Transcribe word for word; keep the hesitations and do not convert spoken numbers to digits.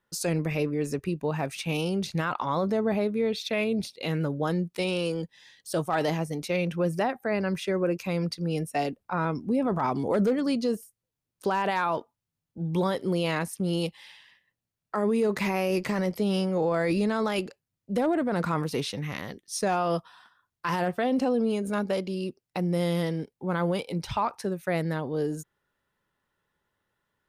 certain behaviors that people have changed. Not all of their behaviors changed. And the one thing so far that hasn't changed was that friend, I'm sure, would have came to me and said, um, we have a problem. Or literally just flat out, bluntly asked me, are we okay, kind of thing. Or, you know, like there would have been a conversation had. So I had a friend telling me it's not that deep. And then when I went and talked to the friend that was